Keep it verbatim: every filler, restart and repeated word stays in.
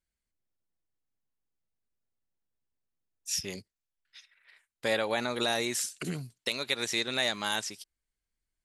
Sí. Pero bueno, Gladys, tengo que recibir una llamada, así